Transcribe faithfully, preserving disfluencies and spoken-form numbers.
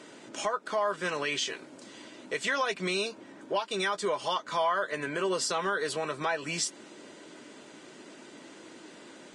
Park car ventilation. If you're like me, walking out to a hot car in the middle of summer is one of my least